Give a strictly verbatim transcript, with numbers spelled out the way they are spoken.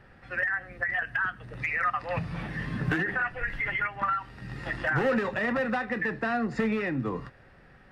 Julio, ¿es verdad que te están siguiendo?